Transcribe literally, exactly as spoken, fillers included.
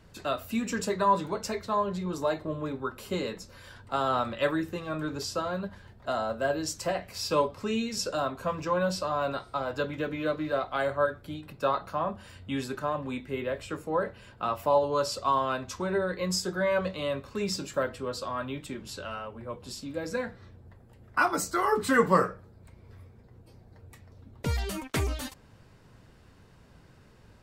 Uh, future technology, what technology was like when we were kids. Um, everything under the sun, uh, that is tech. So please um, come join us on uh, w w w dot i heart geek dot com. Use the com, we paid extra for it. Uh, follow us on Twitter, Instagram, and please subscribe to us on YouTube. Uh, we hope to see you guys there. I'm a stormtrooper.